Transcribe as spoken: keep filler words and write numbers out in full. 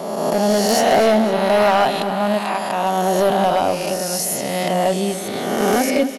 ونزل أيام الرواء ونضحك على مناظرنا بقى وكده. بس لذيذ.